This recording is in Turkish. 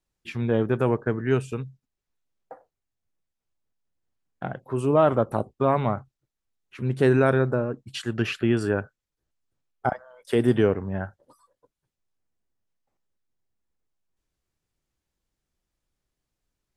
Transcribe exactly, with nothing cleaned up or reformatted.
Şimdi evde de bakabiliyorsun. Yani kuzular da tatlı ama şimdi kedilerle de içli dışlıyız ya. Ben kedi diyorum ya.